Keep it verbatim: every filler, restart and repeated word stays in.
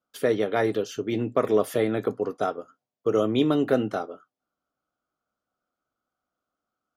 No es feia gaire sovint per la feina que portava, però a mi m'encantava.